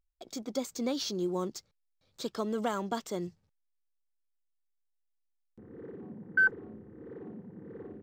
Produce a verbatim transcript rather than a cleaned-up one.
selected the destination you want, click on the round button.